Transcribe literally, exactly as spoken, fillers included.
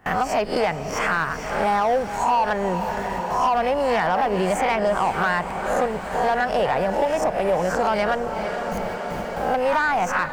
ต้องใช้เปลี่ยนฉากแล้วพอมันพอมันไม่มีอ่ะแล้วแบบอยู่ดีนักแสดงเดินออกมาคนแล้วนางเอกอ่ะยังพูดไม่จบประโยคเลยคือตอนนี้มันมันไม่ได้อ่ะฉาก